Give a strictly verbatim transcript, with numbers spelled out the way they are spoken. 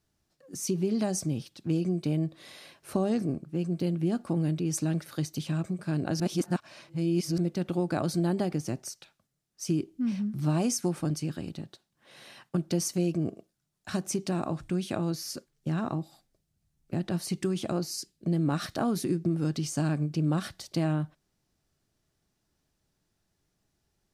sie will das nicht, wegen den Folgen, wegen den Wirkungen, die es langfristig haben kann. Also ich ist mit der Droge auseinandergesetzt. Sie mhm. weiß, wovon sie redet. Und deswegen hat sie da auch durchaus, ja, auch, ja, darf sie durchaus eine Macht ausüben, würde ich sagen. Die Macht der